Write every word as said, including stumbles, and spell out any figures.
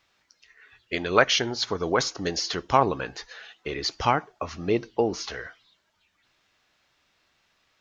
In elections for the Westminster Parliament, it is part of Mid Ulster.